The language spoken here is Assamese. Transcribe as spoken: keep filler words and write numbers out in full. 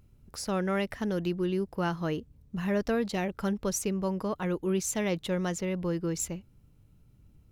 স্বৰ্ণৰেখা নদী বুলিও কোৱা হয় ভাৰতৰ ঝাৰখণ্ড পশ্চিম বংগ আৰু উৰিষ্যা ৰাজ্যৰ মাজেৰে বৈ গৈছে।